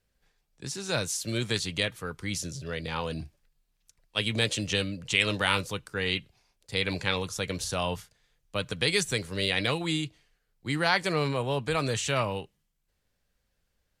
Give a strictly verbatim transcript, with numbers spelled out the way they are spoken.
This is as smooth as you get for a preseason right now. And like you mentioned, Jim, Jaylen Brown's look great. Tatum kind of looks like himself. But the biggest thing for me, I know we we ragged on him a little bit on this show.